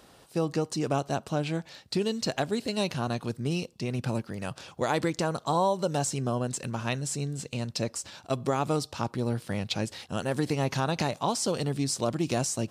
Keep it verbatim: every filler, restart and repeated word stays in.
Feel guilty about that pleasure? Tune in to Everything Iconic with me, Danny Pellegrino, where I break down all the messy moments and behind-the-scenes antics of Bravo's popular franchise. And on Everything Iconic, I also interview celebrity guests like